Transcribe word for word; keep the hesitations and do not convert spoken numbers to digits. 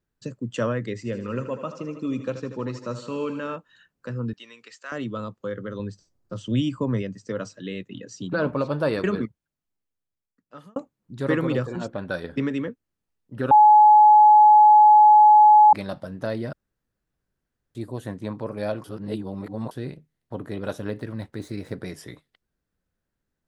se escuchaba de que decían, ¿no? Los papás tienen que ubicarse por esta zona, acá es donde tienen que estar y van a poder ver dónde está su hijo mediante este brazalete y así, Claro, ¿no? por la pantalla, Pero, pues. mi- ajá, Yo pero recuerdo mira, que era en la justo, pantalla. dime, dime. Yo recuerdo que en la pantalla, hijos en tiempo real, son cómo sé, porque el brazalete era una especie de G P S.